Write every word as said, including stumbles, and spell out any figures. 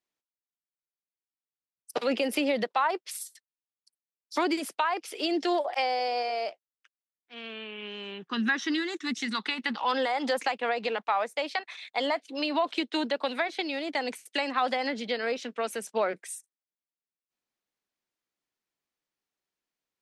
So we can see here the pipes, through these pipes into a, a conversion unit, which is located on land, just like a regular power station. And let me walk you to the conversion unit and explain how the energy generation process works.